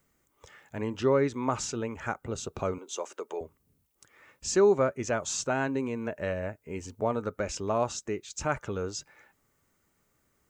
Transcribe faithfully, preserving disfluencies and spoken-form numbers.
and enjoys muscling hapless opponents off the ball. Silva is outstanding in the air, is one of the best last-ditch tacklers,